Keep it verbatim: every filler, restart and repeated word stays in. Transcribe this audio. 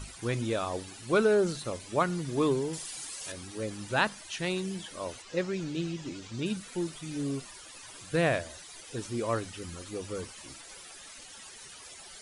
when ye are willers of one will, and when that change of every need is needful to you, there is the origin of your virtue.